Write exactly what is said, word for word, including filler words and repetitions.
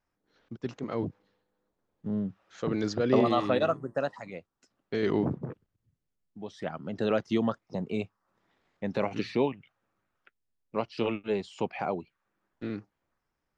بتلكم قوي. امم فبالنسبه طب انا هخيرك لي بين ثلاث حاجات. ايه قول. بص يا عم، انت دلوقتي يومك كان ايه؟ انت رحت الشغل، رحت شغل الصبح قوي، امم